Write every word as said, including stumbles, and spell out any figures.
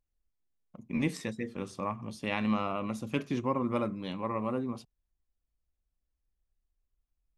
نفسي اسافر الصراحه، بس يعني ما ما سافرتش بره البلد، يعني بره بلدي ما